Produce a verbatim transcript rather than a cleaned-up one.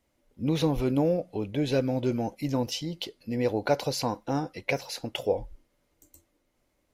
Nous en venons aux deux amendements identiques, numéros quatre cent un et quatre cent trois.